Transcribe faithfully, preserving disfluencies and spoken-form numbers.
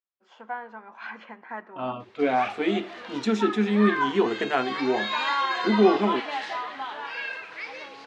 吃饭上面花钱太多了。啊、呃，对啊，所以你就是就是因为你有了更大的欲望。如果我看我。